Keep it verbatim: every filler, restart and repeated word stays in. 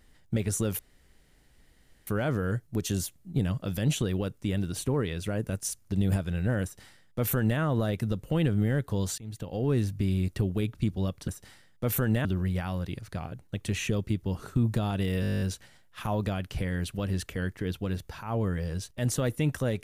make us live forever, which is, you know, eventually what the end of the story is, right? That's the new heaven and earth. But for now, like the point of miracles seems to always be to wake people up to, but for now, the reality of God, like to show people who God is, how God cares, what his character is, what his power is. And so I think like